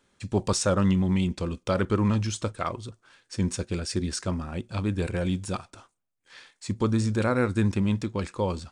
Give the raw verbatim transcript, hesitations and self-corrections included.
Si può passare ogni momento a lottare per una giusta causa, senza che la si riesca mai a veder realizzata. Si può desiderare ardentemente qualcosa,